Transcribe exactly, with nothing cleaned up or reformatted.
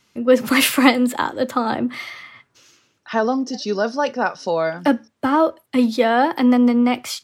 with my friends at the time. How long did you live like that for? About a year, and then the next